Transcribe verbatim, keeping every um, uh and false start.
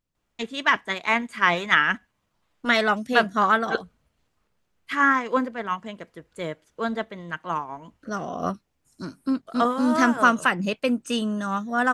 ไอ้ที่แบบใจแอนใช้นะไม่ร้องเพลงแบบเพราะเหรอใช่อ้วนจะไปร้องเพลงกับเจ็บเจ็บอ้วนจะเป็นนักร้องหรออืมอืมอืเอมอืมทำความอฝันให้เป็นจริงเนาะว่าเรา